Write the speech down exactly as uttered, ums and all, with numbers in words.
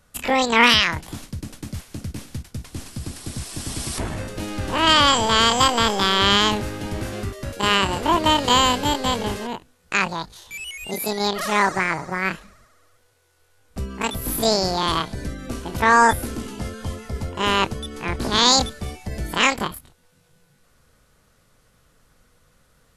screwing around. La la la la la. La la la la la la la. Okay, we've seen the intro, blah blah blah. Let's see, uh, controls. Uh, okay. Sound test.